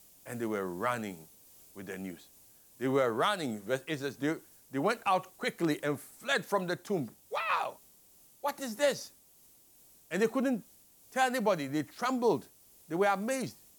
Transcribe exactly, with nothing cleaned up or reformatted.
And they were running with the news. They were running. It says they, they went out quickly and fled from the tomb. Wow! What is this? And they couldn't tell anybody. They trembled. They were amazed.